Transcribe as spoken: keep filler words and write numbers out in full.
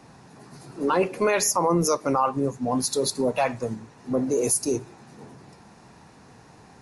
Nightmare summons up an army of monsters to attack them, but they escape.